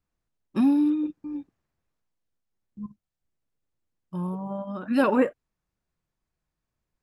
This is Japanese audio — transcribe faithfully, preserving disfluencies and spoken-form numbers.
うーん。ああ、じゃあ、おや